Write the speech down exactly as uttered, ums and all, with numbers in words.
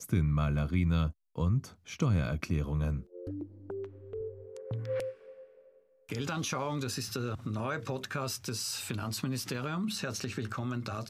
Stin-Malerina und Steuererklärungen. Geldanschauung, das ist der neue Podcast des Finanzministeriums. Herzlich willkommen dazu.